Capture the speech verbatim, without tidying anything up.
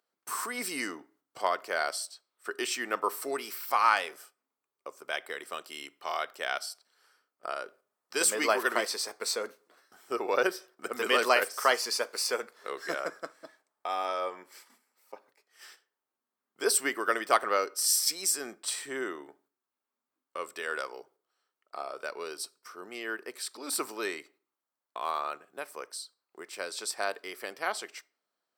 preview podcast for issue number forty-five of the Backyardy Funky podcast. Uh, this the week we're going to be... crisis episode. The what? The, the midlife, midlife crisis. crisis episode. Oh, God. um, fuck. This week we're going to be talking about season two of Daredevil. Uh, that was premiered exclusively on Netflix, which has just had a fantastic tr-